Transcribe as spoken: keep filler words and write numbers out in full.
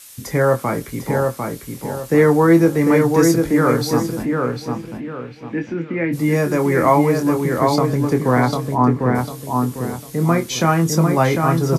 terrify people. Terrify people. They are worried that they might disappear or something. Or something. This is the idea that we are always looking for something to grasp on. Grasp on. It might shine some light onto the